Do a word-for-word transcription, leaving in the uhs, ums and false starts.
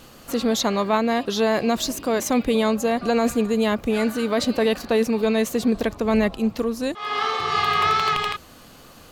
Jesteśmy szanowane, że na wszystko są pieniądze, dla nas nigdy nie ma pieniędzy i właśnie tak jak tutaj jest mówione, jesteśmy traktowane jak intruzy.